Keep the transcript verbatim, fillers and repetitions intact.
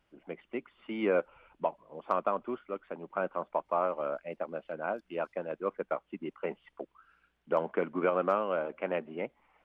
Je m'explique. Si, euh, bon, on s'entend tous là que ça nous prend un transporteur euh, international, puis Air Canada fait partie des principaux. Donc, euh, le gouvernement euh, canadien